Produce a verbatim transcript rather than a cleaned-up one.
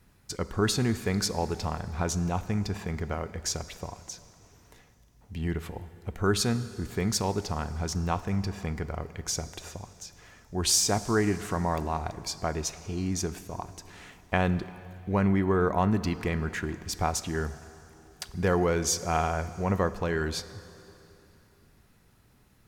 A person who thinks all the time has nothing to think about except thoughts. Beautiful. A person who thinks all the time has nothing to think about except thoughts. We're separated from our lives by this haze of thought. And when we were on the Deep Game retreat this past year, there was uh, one of our players